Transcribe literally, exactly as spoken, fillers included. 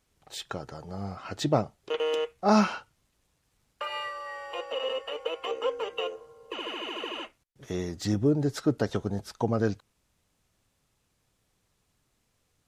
地下だな。はちばん。あえー、自分で作った曲に突っ込まれる。